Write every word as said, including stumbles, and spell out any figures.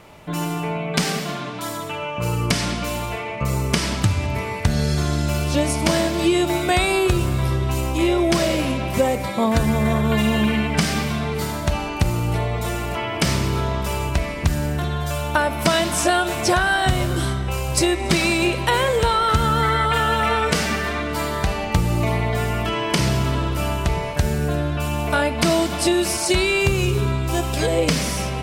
Just when you make your way back home, I find some time to be alone. I go to see the place